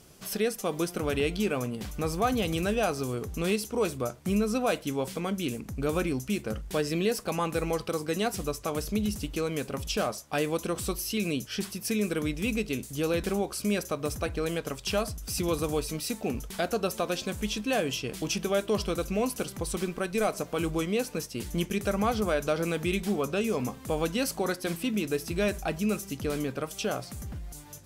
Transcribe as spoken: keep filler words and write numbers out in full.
Средство быстрого реагирования. Название не навязываю, но есть просьба, не называйте его автомобилем, говорил Питер. По земле Scamander может разгоняться до ста восьмидесяти километров в час, а его трехсотсильный шестицилиндровый двигатель делает рывок с места до ста километров в час всего за восемь секунд. Это достаточно впечатляюще, учитывая то, что этот монстр способен продираться по любой местности, не притормаживая даже на берегу водоема. По воде скорость амфибии достигает одиннадцати километров в час.